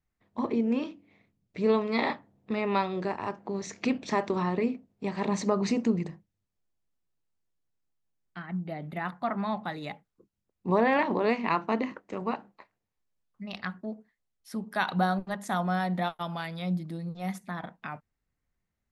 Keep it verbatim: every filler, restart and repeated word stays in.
Oh ini filmnya memang nggak aku skip satu hari ya karena sebagus itu gitu. Ada drakor mau kali ya? Boleh lah, boleh. Apa dah? Coba. Nih aku suka banget sama dramanya judulnya Startup.